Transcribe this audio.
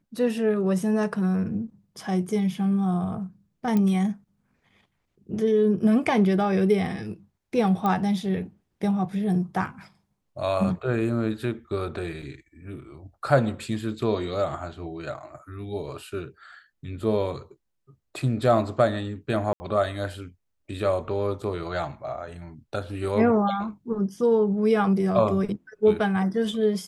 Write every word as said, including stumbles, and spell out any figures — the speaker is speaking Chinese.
就是我现在可能才健身了半年，就是能感觉到有点变化，但是变化不是很大。啊，嗯。对，因为这个得呃看你平时做有氧还是无氧了。如果是你做，听你这样子半年变化不断，应该是比较多做有氧吧？因为但是有，没有啊，我做无氧比较多，呃，因为我对。本来就是